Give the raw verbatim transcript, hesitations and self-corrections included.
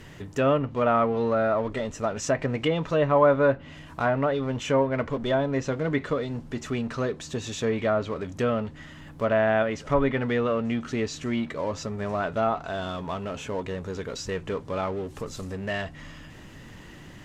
we've done, but I will uh, I will get into that in a second. The gameplay, however, I am not even sure what I'm going to put behind this. I'm going to be cutting between clips just to show you guys what they've done. But uh, it's probably going to be a little nuclear streak or something like that. Um, I'm not sure what gameplays I got saved up, but I will put something there.